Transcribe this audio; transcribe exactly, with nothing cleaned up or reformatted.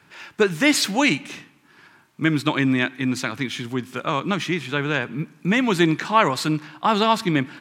But this week, Mim's not in the in the second. I think she's with, the, oh, no, she is. She's over there. Mim was in Kairos, and I was asking Mim,